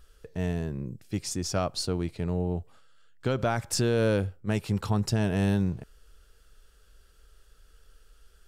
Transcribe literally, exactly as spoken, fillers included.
and fix this up so we can all go back to making content and